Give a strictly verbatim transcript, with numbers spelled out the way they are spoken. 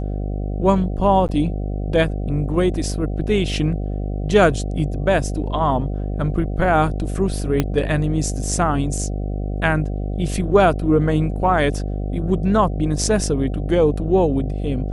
One party, that in greatest reputation, judged it best to arm and prepare to frustrate the enemy's designs, and if he were to remain quiet, it would not be necessary to go to war with him